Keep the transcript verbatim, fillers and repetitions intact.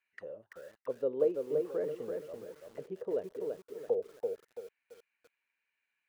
of the late impressionism, and he collected folk.